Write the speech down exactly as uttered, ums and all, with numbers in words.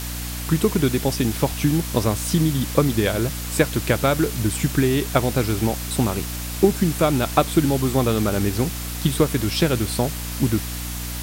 Plutôt que de dépenser une fortune dans un simili-homme idéal, certes capable de suppléer avantageusement son mari. Aucune femme n'a absolument besoin d'un homme à la maison, qu'il soit fait de chair et de sang ou de